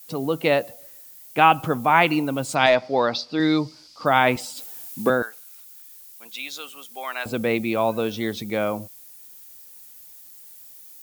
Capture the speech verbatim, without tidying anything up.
to look at God providing the Messiah for us through Christ's birth. When Jesus was born as a baby all those years ago,